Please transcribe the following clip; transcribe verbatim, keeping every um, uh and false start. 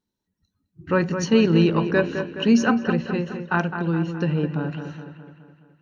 Roedd y teulu o Gyff Rhys ap Gruffydd, Arglwydd Deheubarth.